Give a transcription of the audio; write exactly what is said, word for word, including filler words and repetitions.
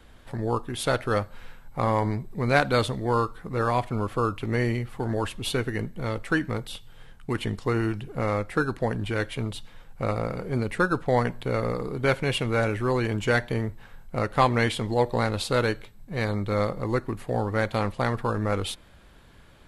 from work, et cetera. Um, when that doesn't work, they're often referred to me for more specific uh, treatments, which include uh, trigger point injections. Uh, in the trigger point, uh, the definition of that is really injecting a combination of local anesthetic and uh, a liquid form of anti-inflammatory medicine.